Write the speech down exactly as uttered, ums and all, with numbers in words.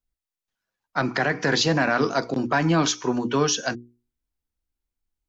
Amb caràcter general acompanya els promotors en